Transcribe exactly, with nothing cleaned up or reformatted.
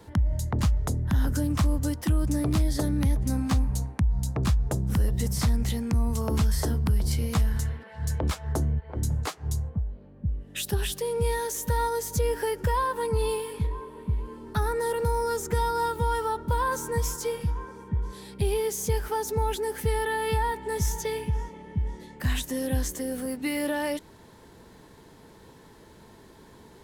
Огоньку быть трудно незаметному в эпицентре нового события. Что ж ты не осталась в тихой гавани, а нырнула с головой в опасности? Из всех возможных вероятностей каждый раз ты выбираешь